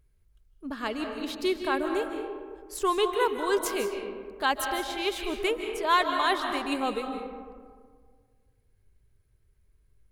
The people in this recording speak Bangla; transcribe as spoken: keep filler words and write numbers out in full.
ভারী বৃষ্টির কারণে শ্রমিকরা বলছে কাজটা শেষ হতে চার মাস দেরি হবে।